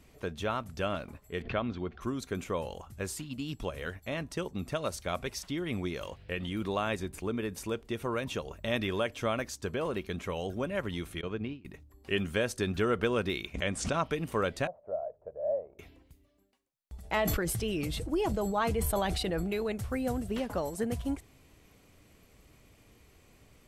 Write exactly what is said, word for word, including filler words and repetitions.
The job done. It comes with cruise control, a C D player, and tilt and telescopic steering wheel, and utilize its limited slip differential and electronic stability control whenever you feel the need. Invest in durability and stop in for a test drive today. At Prestige, we have the widest selection of new and pre-owned vehicles in the Kingston